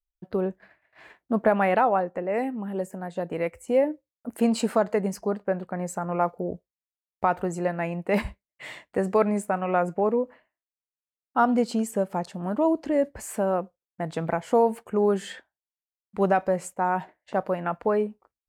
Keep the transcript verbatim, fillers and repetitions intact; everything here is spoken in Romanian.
Nu prea mai erau altele, mai ales în acea direcție, fiind și foarte din scurt, pentru că ni s-a anulat cu patru zile înainte de zbor, ni s-a anulat zborul. Am decis să facem un road trip, să mergem Brașov, Cluj, Budapesta și apoi înapoi.